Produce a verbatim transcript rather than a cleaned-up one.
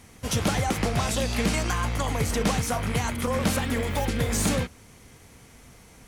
Читая с бумажек или на одном издеваясь, мне откроются неудобные ссылки.